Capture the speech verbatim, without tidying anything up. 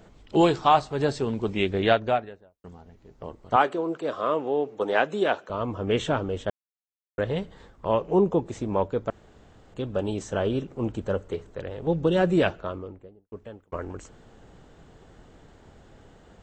वो एक खास वजह से उनको दिए गए, यादगार जैसे आप फरमाने के तौर पर, ताकि उनके यहाँ वो बुनियादी अहकाम हमेशा हमेशा रहें और उनको किसी मौके पर के बनी इसराइल उनकी तरफ देखते रहें। वो बुनियादी अहकाम है उनके, जिनको टेन कमांडमेंट्स